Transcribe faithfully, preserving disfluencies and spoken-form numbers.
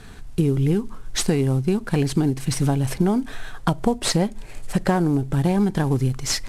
Ιουλίου στο Ηρώδειο, καλεσμένη του Φεστιβάλ Αθηνών. Απόψε θα κάνουμε παρέα με τραγούδια της.